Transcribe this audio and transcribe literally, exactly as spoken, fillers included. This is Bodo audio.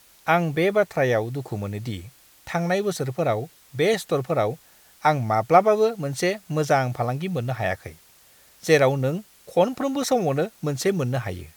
आं बे बाथ्रायाव दुखु मोनो दि थांनाय बोसोरफोराव बे स्ट'रफोराव आं माब्लाबाबो मोनसे मोजां फालांगि मोननो हायाखै, जेराव नों खनफ्रोमबो समावनो मोनसे मोननो हायो।